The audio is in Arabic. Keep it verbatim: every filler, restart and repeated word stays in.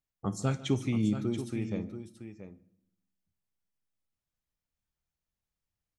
أنصحك تشوفي توي ستوري ثاني.